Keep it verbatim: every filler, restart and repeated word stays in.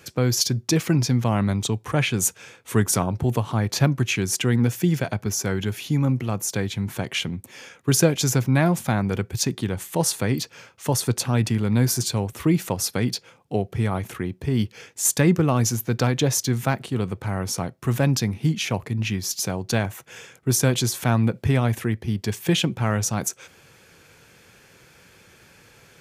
exposed to different environmental pressures, for example the high temperatures during the fever episode of human blood stage infection. Researchers have now found that a particular phosphate, phosphatidylinositol three phosphate, or P I three P, stabilizes the digestive vacuole of the parasite, preventing heat shock-induced cell death. Researchers found that P I three P deficient parasites